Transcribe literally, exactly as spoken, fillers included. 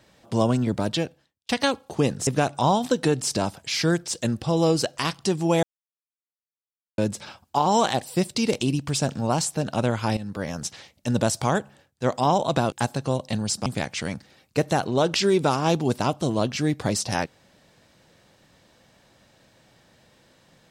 Blowing your budget? Check out Quince. They've got all the good stuff, shirts and polos, activewear, goods, all at fifty to eighty percent less than other high-end brands. And the best part? They're all about ethical and responsible manufacturing. Get that luxury vibe without the luxury price tag.